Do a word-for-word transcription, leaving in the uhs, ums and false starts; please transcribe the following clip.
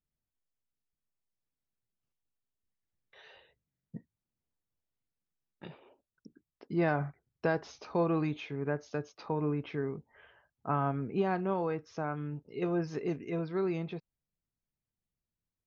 Yeah, that's totally true. That's that's totally true. Um, yeah, no, it's um, it was it, it was really interesting.